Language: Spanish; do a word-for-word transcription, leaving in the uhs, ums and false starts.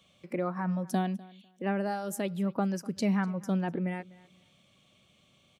Creo Hamilton. La verdad, o sea, yo cuando escuché Hamilton la primera